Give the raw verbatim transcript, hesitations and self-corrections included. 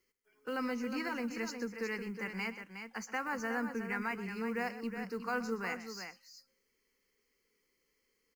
La majoria de la infraestructura d'Internet està basada en programari lliure i protocols oberts.